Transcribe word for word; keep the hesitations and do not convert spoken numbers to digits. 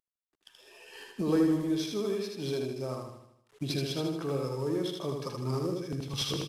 La il·luminació és zenital, mitjançant claraboies alternades entre els